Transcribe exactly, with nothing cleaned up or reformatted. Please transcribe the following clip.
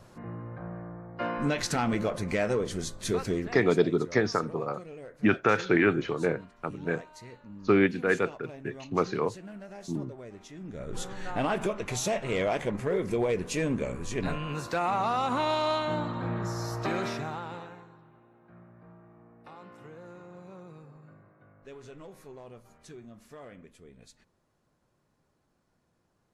Next time we got together, which was two or three. ケンが出てくるケンさんとか言った人いるでしょうね、多分ね。そういう時代だったって聞きますよ。うん、And I've got the cassette here. I can prove the way the tune goes, you know. And the stars still shine on through. There was an awful lot of toing and froing between us.